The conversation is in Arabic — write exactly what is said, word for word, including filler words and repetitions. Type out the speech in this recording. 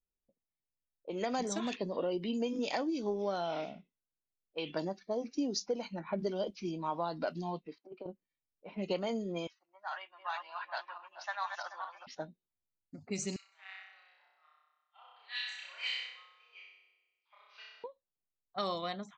انما اللي هم صح. كانوا قريبين مني قوي هو بنات خالتي، وستيل احنا لحد دلوقتي مع بعض بقى بنقعد نفتكر. احنا كمان سننا قريب من بعض، يعني واحده اكبر مني سنه واحده اصغر مني بسنه. اوكي زين. اه وانا صح.